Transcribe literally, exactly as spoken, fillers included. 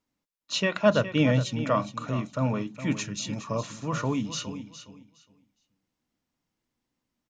切开的边缘形状可以分为锯齿形和扶手椅形。